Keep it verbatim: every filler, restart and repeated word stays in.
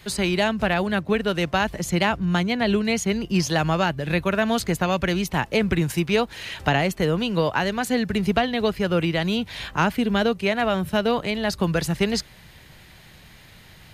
e Irán para un acuerdo de paz será mañana lunes en Islamabad. Recordamos que estaba prevista en principio para este domingo. Además, el principal negociador iraní ha afirmado que han avanzado en las conversaciones